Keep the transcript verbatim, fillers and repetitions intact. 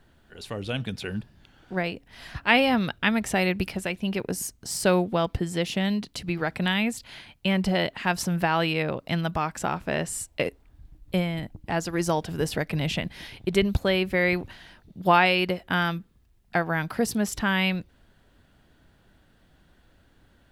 as far as I'm concerned. Right. I am, I'm excited because I think it was so well positioned to be recognized and to have some value in the box office it, in, as a result of this recognition. It didn't play very wide um, around Christmas time.